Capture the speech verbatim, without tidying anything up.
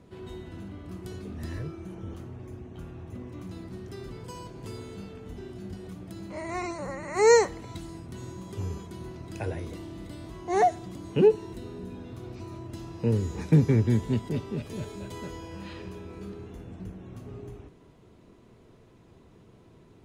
อะไรเนี่ยอืมอืม